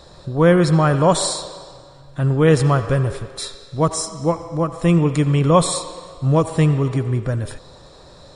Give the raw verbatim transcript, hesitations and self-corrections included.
Where is my loss and where's my benefit? What's, what, what thing will give me loss and what thing will give me benefit?